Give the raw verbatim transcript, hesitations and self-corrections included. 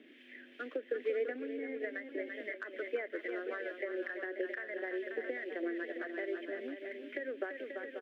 În cursul zilei de mâine, vremea se menține apropiată de normalul termic al datei calendarii, cu speranța mai mare parte a regiunii, cerul va fi